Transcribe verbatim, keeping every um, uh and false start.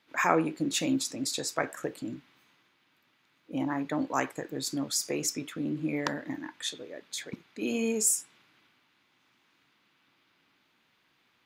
how you can change things just by clicking. And I don't like that there's no space between here, and actually I'd trade these.